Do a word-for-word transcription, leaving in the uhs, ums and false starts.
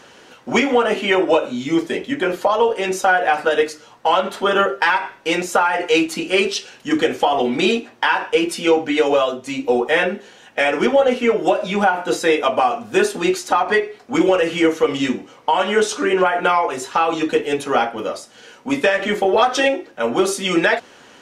We want to hear what you think. You can follow Inside Athletics on Twitter at Inside A T H. You can follow me at A T O B O L D O N. And we want to hear what you have to say about this week's topic. We want to hear from you. On your screen right now is how you can interact with us. We thank you for watching, and we'll see you next.